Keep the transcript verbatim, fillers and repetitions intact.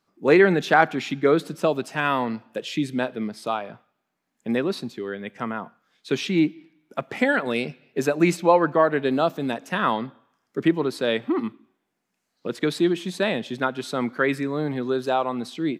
Later in the chapter, she goes to tell the town that she's met the Messiah. And they listen to her and they come out. So she apparently is at least well-regarded enough in that town for people to say, hmm, let's go see what she's saying. She's not just some crazy loon who lives out on the street.